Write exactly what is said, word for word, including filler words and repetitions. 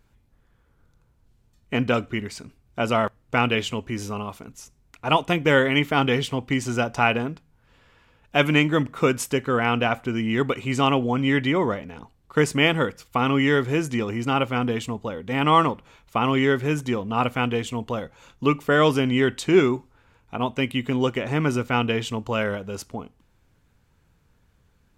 and Doug Peterson as our foundational pieces on offense. I don't think there are any foundational pieces at tight end. Evan Engram could stick around after the year, but he's on a one-year deal right now. Chris Manhertz, final year of his deal. He's not a foundational player. Dan Arnold, final year of his deal, not a foundational player. Luke Farrell's in year two. I don't think you can look at him as a foundational player at this point.